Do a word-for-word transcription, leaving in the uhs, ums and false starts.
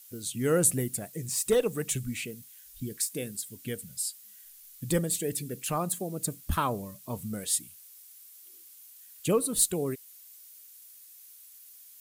Years later, instead of retribution, he extends forgiveness, demonstrating the transformative power of mercy. Joseph's story